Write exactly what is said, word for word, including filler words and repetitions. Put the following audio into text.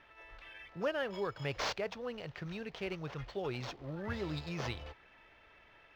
When I Work makes scheduling and communicating with employees really easy.